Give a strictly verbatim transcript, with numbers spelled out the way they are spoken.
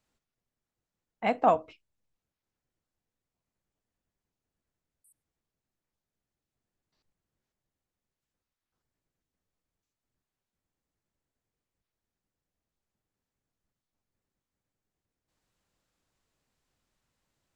É top.